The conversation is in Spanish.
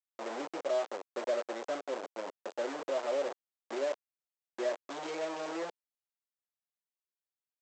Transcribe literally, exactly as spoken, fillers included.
de mucho trabajo, se caracterizan por, por ser muy trabajadores. De aquí llegan a